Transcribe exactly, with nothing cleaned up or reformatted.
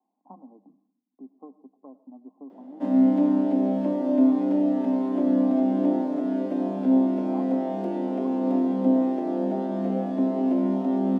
Communism, the first expression of the social movement.